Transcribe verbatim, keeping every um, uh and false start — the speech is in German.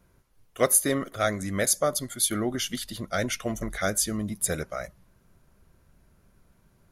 Trotzdem tragen sie messbar zum physiologisch wichtigen Einstrom von Calcium in die Zelle bei.